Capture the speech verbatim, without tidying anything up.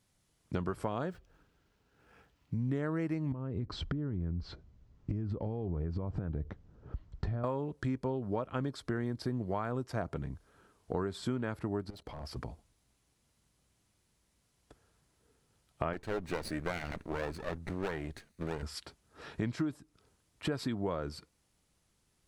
Number five, narrating my experience is always authentic. Tell people what I'm experiencing while it's happening, or as soon afterwards as possible. I told Jesse that was a great list. In truth, Jesse was